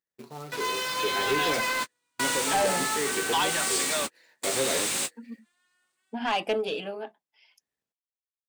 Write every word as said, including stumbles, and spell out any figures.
開其其實呢個nó cũng giống cái kiểu nói và thế vậy Nó hai kênh vậy luôn á.